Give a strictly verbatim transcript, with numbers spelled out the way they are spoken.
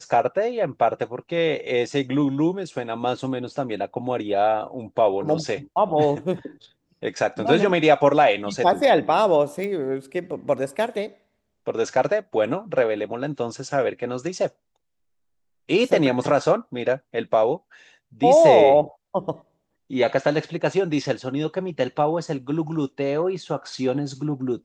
descarte y en parte porque ese glu glu me suena más o menos también a como haría un pavo, Como no un sé. pavo. Exacto, entonces yo Bueno, me iría por la E, no sé quizás tú. sea el pavo, sí, es que por, por descarte, Por descarte, bueno, revelémosla entonces a ver qué nos dice. Y teníamos sorpresa. razón, mira, el pavo dice, ¡Oh! y acá está la explicación, dice, el sonido que emite el pavo es el glugluteo y su acción es glu